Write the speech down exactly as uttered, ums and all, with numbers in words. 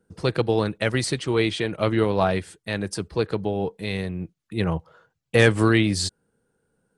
applicable in every situation of your life, and it's applicable in, you know, every